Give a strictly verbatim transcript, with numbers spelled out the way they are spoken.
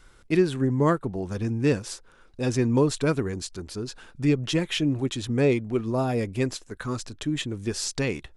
It is remarkable that in this, as in most other instances, the objection which is made would lie against the constitution of this state.